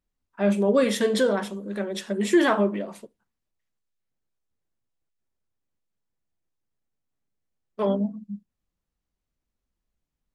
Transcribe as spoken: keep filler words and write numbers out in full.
还有什么卫生证啊什么的，感觉程序上会比较复杂。哦